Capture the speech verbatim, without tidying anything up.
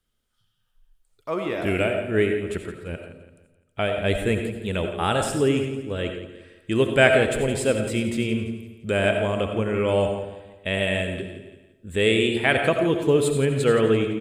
Oh, yeah. Dude, I agree one hundred percent. I, I think, you know, honestly, like, you look back at a twenty seventeen team that wound up winning it all, and they had a couple of close wins early,